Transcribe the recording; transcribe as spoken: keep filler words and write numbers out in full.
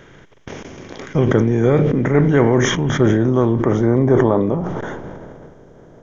El candidat rep llavors el segell del president d'Irlanda.